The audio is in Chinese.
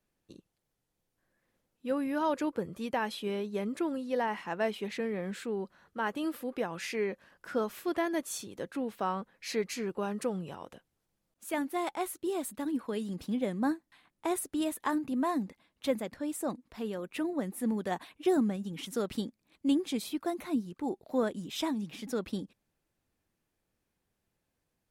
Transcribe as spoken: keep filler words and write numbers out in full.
由于澳洲本地大学严重依赖海外学生人数，马丁福表示，可负担得起的住房是至关重要的。想在 S B S 当一回影评人吗？ S B S On Demand 正在推送配有中文字幕的热门影视作品，您只需观看一部或以上影视作品，